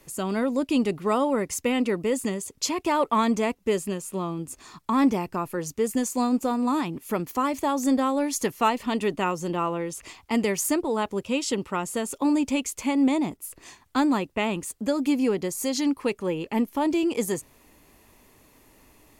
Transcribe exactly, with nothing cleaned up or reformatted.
Owner looking to grow or expand your business? Check out OnDeck Business Loans. OnDeck offers business loans online from five thousand dollars to five hundred thousand dollars, and their simple application process only takes ten minutes. Unlike banks, they'll give you a decision quickly, and funding is a